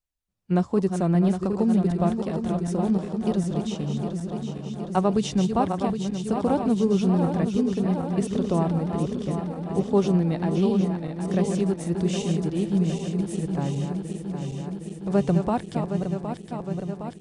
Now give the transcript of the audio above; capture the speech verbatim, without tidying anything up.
Находится она не в каком-нибудь парке аттракционов и развлечений, а в обычном парке с аккуратно выложенными тропинками из тротуарной плитки, ухоженными аллеями, с красиво цветущими деревьями и цветами. В этом парке